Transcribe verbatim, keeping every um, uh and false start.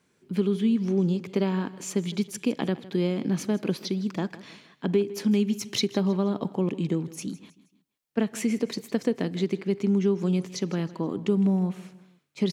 vyluzují vůni, která se vždycky adaptuje na své prostředí tak, aby co nejvíc přitahovala okolo jdoucí. V praxi si to představte tak, že ty květy můžou vonět třeba jako domov,